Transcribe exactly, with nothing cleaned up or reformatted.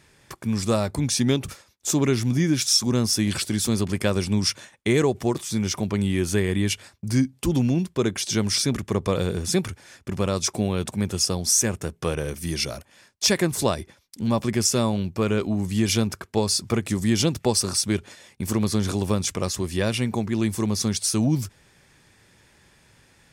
que nos dá conhecimento sobre as medidas de segurança e restrições aplicadas nos aeroportos e nas companhias aéreas de todo o mundo para que estejamos sempre, prepara- sempre preparados com a documentação certa para viajar. Check and Fly, uma aplicação para, o viajante que possa, para que o viajante possa receber informações relevantes para a sua viagem, compila informações de saúde,